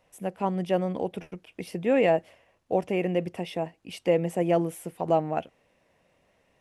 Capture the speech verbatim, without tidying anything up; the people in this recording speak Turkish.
Aslında Kanlıca'nın oturup işte diyor ya orta yerinde bir taşa işte mesela yalısı falan var.